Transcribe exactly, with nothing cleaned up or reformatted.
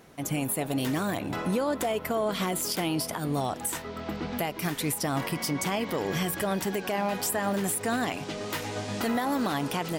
nineteen seventy-nine, your decor has changed a lot. That country-style kitchen table has gone to the garage sale in the sky. The melamine cabinet